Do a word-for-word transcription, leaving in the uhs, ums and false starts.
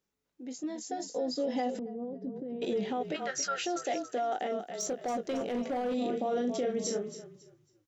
Businesses also have a role to play in helping the social sector and supporting employee volunteerism.